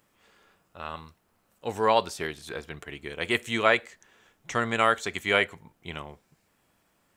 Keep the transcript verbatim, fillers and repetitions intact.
Um, overall, the series has been pretty good. Like if you like tournament arcs, like if you like, you know,